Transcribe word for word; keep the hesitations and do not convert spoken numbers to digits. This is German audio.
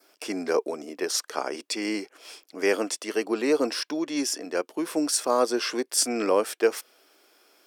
Kinderuni des K I T. Während die regulären Studis in der Prüfungsphase schwitzen, läuft der